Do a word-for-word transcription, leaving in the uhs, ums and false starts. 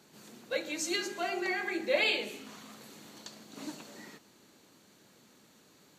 Like you see us playing there every day.